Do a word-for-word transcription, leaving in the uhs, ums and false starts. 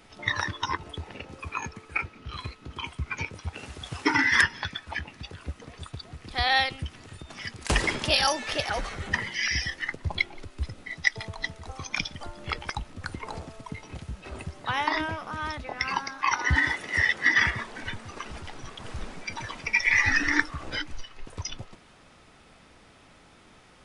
Turn. Kill, kill.